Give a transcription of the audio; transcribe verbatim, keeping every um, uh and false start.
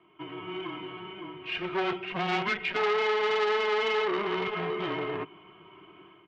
چقدر تو بکن